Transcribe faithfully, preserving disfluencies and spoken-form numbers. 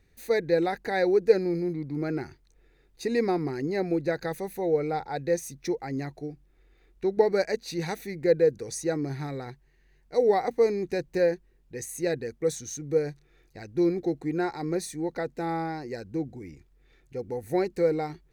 Fe ɖe la kae wode nu nuɖuɖu me na. Tsilimama nye modzakafefewɔla aɖe si tso Anyako. Togbɔ be etsi hafi ge ɖe dɔ sia me hã la, ewɔa eƒe nutete ɖe sia ɖe kple susu be yeado nukokoe na ame siwo katã yeado goe. Dzɔgbevɔ̃etɔe la,